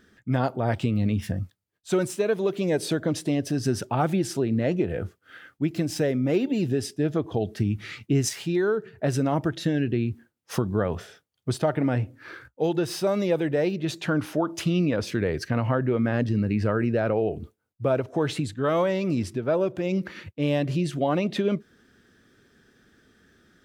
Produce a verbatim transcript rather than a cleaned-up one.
not lacking anything. So instead of looking at circumstances as obviously negative, we can say maybe this difficulty is here as an opportunity for growth. I was talking to my oldest son the other day. He just turned fourteen yesterday. It's kind of hard to imagine that he's already that old. But of course, he's growing, he's developing, and he's wanting to improve.